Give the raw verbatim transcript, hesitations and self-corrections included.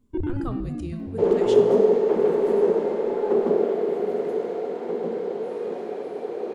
I'll come with you, with pleasure.